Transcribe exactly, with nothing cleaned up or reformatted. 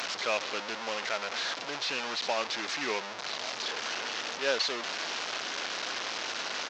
stuff, but didn't want to kind of mention and respond to a few of them. Yeah, so